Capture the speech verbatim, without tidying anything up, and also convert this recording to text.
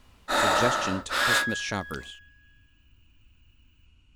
Suggestion to Christmas shoppers.